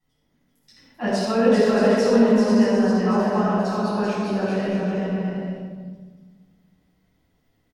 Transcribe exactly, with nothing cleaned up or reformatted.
Als Folge der Verletzungen musste er seine Laufbahn als Fußballspieler beenden.